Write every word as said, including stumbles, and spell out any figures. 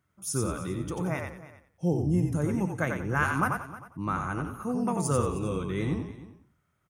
Sửa đến chỗ hẹn, Hổ nhìn thấy một cảnh lạ mắt mà hắn không bao giờ ngờ đến.